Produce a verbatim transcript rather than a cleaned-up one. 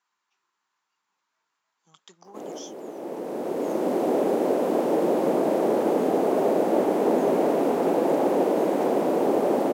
Ну ты гонишь.